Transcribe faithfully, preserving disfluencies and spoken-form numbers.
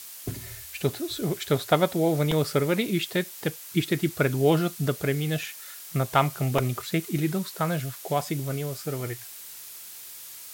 Ще, ще оставят low vanilla сървъри и ще, те, и ще ти предложат да преминеш натам към Burning Crusade или да останеш в Classic Vanilla сървърите.